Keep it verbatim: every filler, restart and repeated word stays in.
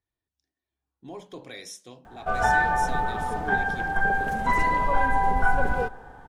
Molto presto la presenza del Funeki